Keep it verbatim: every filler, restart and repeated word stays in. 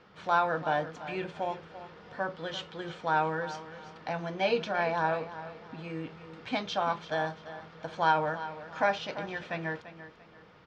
flower buds, beautiful purplish blue flowers, and when they dry out, you pinch off the, the flower, crush it in your finger,